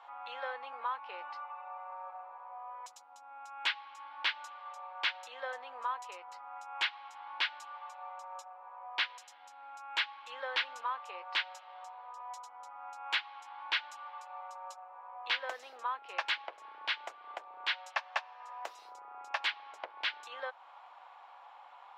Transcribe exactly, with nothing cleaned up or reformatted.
E-learning market. E-learning market. E-learning market. E-learning market. E-learning